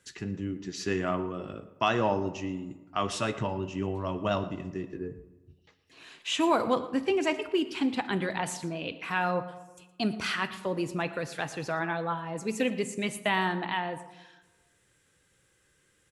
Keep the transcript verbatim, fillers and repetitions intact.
can do to say our biology, our psychology, or our well-being day to day? Sure. Well, the thing is, I think we tend to underestimate how impactful these micro stressors are in our lives. We sort of dismiss them as